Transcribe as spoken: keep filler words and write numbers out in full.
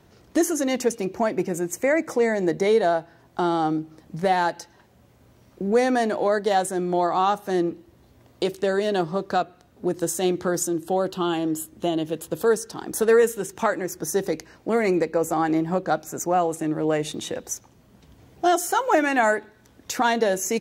This is an interesting point because it's very clear in the data um, that women orgasm more often if they're in a hookup with the same person four times than if it's the first time. So there is this partner-specific learning that goes on in hookups as well as in relationships. Well, some women are trying to seek